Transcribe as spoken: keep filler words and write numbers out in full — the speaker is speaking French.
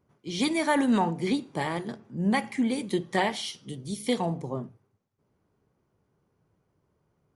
Généralement gris pâle, maculé de taches de différents bruns.